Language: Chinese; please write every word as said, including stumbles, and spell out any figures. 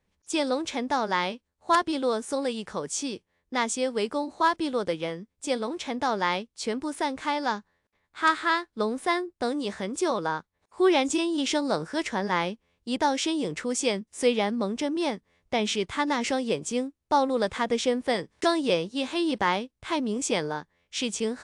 见龙晨到来，花碧落松了一口气。那些围攻花碧落的人见龙晨到来，全部散开了。哈哈，龙三，等你很久了。忽然间一声冷喝传来，一道身影出现，虽然蒙着面，但是他那双眼睛暴露了他的身份，双眼一黑一白，太明显了。事情